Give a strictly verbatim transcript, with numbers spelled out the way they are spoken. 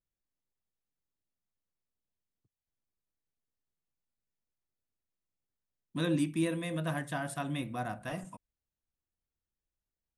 मतलब leap year में मतलब हर चार साल में एक बार आता है।